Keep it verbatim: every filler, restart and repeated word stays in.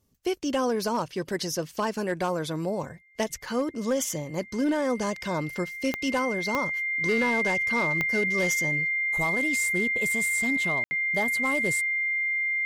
fifty dollars off your purchase of five hundred dollars or more. That's code LISTEN at Blue Nile dot com for fifty dollars off. Blue Nile dot com, code LISTEN. Quality sleep is essential. That's why this